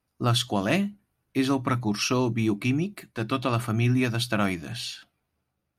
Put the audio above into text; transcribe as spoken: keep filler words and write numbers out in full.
L'esqualè és el precursor bioquímic de tota la família d'asteroides.